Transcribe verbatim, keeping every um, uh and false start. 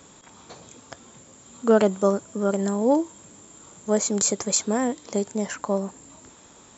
город барнаул восемьдесят восьмая летняя школа